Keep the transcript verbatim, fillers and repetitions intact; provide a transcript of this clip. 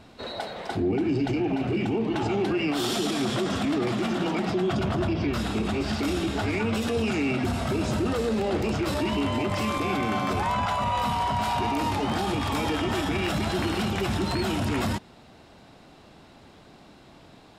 Ladies and gentlemen, please welcome celebrating our winner in the first year of musical excellence and tradition, the best sounding band in the land, the Spirit of Our Husband People Marching Band. Tonight's performance by the Living Band features the music of Duke Ellington.